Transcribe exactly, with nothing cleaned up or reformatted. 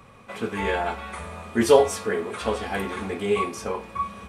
to the uh, results screen, which tells you how you did in the game. So